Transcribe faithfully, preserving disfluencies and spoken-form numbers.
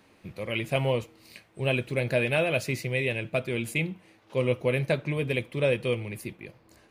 Entonces, realizamos una lectura encadenada a las seis y media en el patio del C I M con los cuarenta clubes de lectura de todo el municipio.